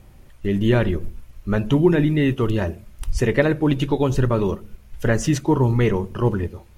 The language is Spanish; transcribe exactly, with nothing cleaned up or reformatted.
El diario mantuvo una línea editorial cercana al político conservador Francisco Romero Robledo.